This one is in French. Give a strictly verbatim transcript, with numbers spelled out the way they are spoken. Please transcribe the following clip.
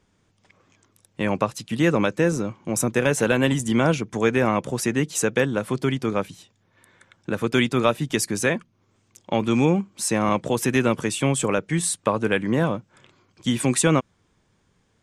Et en particulier, dans ma thèse, on s'intéresse à l'analyse d'images pour aider à un procédé qui s'appelle la photolithographie. La photolithographie, qu'est-ce que c'est? En deux mots, c'est un procédé d'impression sur la puce par de la lumière qui fonctionne